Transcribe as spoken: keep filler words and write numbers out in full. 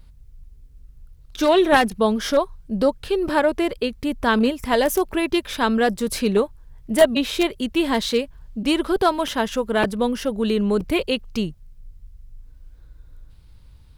চোল রাজবংশ দক্ষিণ ভারতের একটি তামিল থ্যালাসোক্রেটিক সাম্রাজ্য ছিল, যা বিশ্বের ইতিহাসে দীর্ঘতম শাসক রাজবংশগুলির মধ্যে একটি।